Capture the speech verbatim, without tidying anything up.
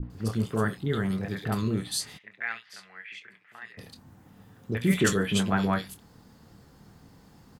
looking for an earring that had come loose and bounced somewhere she couldn't find it. The future version of my wife